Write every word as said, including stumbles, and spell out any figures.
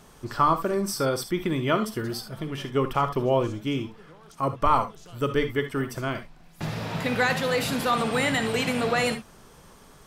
Confidence. Uh, speaking of youngsters, I think we should go talk to Wally McGee about the big victory tonight. Congratulations on the win and leading the way. In